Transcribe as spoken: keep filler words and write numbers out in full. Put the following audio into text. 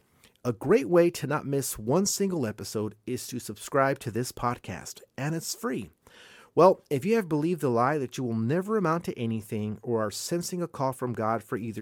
A great way to not miss one single episode is to subscribe to this podcast, and it's free. Well, if you have believed the lie that you will never amount to anything or are sensing a call from God for either